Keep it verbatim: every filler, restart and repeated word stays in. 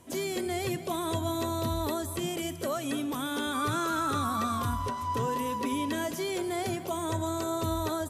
जी नहीं पावा सिर तोई माँ तोरे बिना जी नहीं पावा